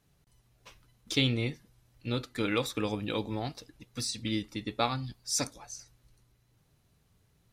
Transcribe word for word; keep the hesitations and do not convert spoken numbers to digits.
Keynes note que lorsque le revenu augmente, les possibilités d'épargne s'accroissent.